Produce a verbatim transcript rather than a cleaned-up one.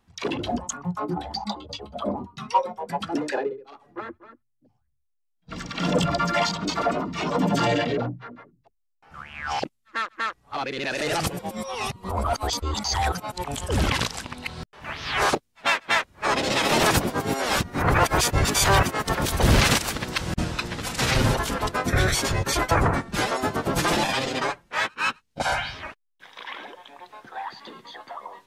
Glass stage.